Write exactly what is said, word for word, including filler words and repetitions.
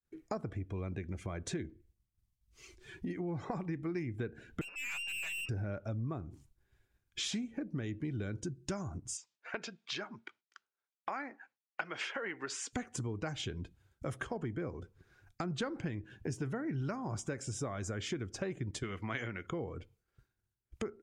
other people undignified too. You will hardly believe that to her a month, she had made me learn to dance and to jump. I am a very respectable dachshund of cobby build, and jumping is the very last exercise I should have taken to of my own accord. But